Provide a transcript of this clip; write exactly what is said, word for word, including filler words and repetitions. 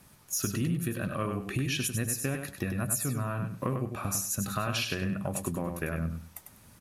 Zudem wird ein europäisches Netzwerk der nationalen Europass-Zentralstellen aufgebaut werden.